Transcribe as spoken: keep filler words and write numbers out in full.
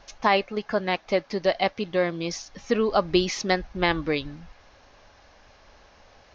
tightly connected to the epidermis through a basement membrane.